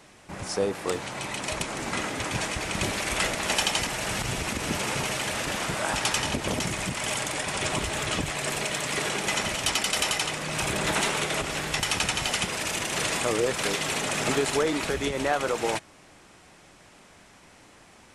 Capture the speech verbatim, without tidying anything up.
safely. Horrific. I'm just waiting for the inevitable.